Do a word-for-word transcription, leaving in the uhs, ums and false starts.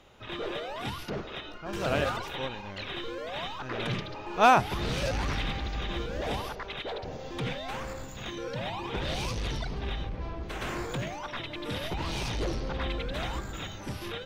How's that item just floating there? Anyway. Ah!